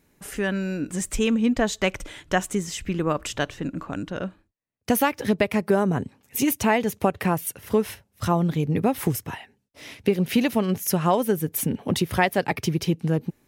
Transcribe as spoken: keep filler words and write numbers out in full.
für ein System hintersteckt, dass dieses Spiel überhaupt stattfinden konnte. Das sagt Rebecca Görmann. Sie ist Teil des Podcasts Früff, Frauen reden über Fußball. Während viele von uns zu Hause sitzen und die Freizeitaktivitäten seit